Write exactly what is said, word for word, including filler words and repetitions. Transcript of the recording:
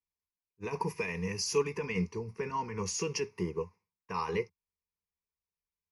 L'acufene è solitamente un fenomeno soggettivo, tale